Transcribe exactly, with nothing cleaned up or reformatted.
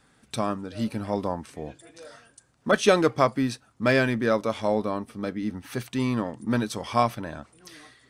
time that he can hold on for. Much younger puppies may only be able to hold on for maybe even fifteen or minutes or half an hour.